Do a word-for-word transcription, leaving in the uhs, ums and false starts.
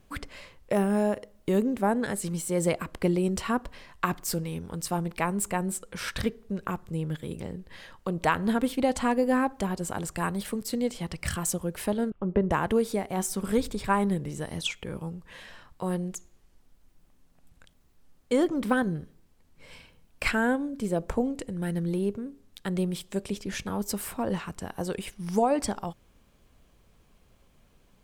äh, irgendwann, als ich mich sehr, sehr abgelehnt habe, abzunehmen. Und zwar mit ganz, ganz strikten Abnehmregeln. Und dann habe ich wieder Tage gehabt, da hat das alles gar nicht funktioniert. Ich hatte krasse Rückfälle und bin dadurch ja erst so richtig rein in diese Essstörung. Und irgendwann kam dieser Punkt in meinem Leben, an dem ich wirklich die Schnauze voll hatte. Also ich wollte auch